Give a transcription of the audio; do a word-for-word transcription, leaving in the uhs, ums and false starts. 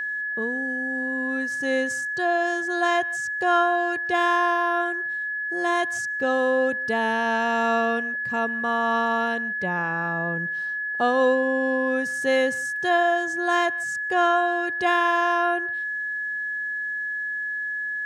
Oh, sisters, let's go down, let's go down, come on down. Oh, sisters, let's go down.